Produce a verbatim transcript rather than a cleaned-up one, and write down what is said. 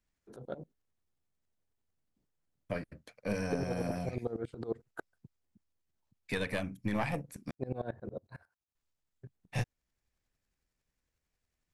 انت فاهم. طيب آه يلا يا باشا دور. كده كام؟ اتنين واحد. اتنين واحد.